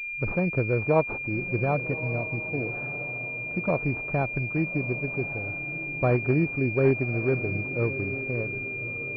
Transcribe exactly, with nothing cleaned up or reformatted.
Masenko Vezlovsky, without getting off his horse, took off his cap and greeted the visitor by gleefully waving the ribbons over his head.